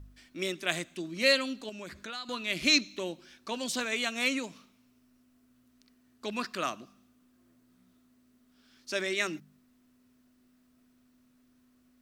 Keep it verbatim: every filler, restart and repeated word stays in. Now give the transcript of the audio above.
mientras estuvieron como esclavos en Egipto, ¿cómo se veían ellos? Como esclavos. Se veían